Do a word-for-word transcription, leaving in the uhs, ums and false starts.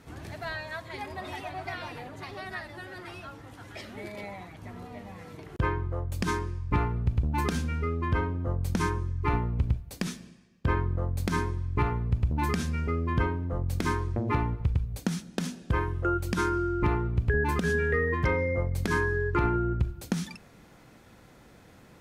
拜拜，然后ถ่ายรูปกันเลยบ๊ายบายใช้เพื่อนหน่อยเพื่อนมาลีเนี่ยจำไม่ได้